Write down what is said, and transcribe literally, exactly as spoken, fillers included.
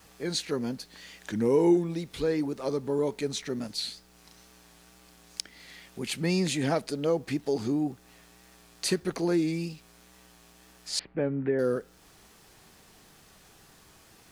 instrument can only play with other Baroque instruments, which means you have to know people who typically spend their